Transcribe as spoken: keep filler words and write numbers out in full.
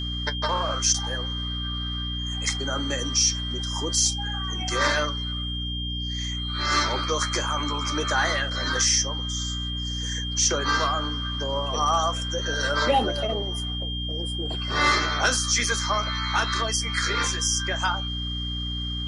stellen. Ich bin ein Mensch mit Chutzpe und Gern. Ich hab doch gehandelt mit Eiern des Schommers. Schön lang da auf der Welt. Als Jesus hat eine große Krise gehabt,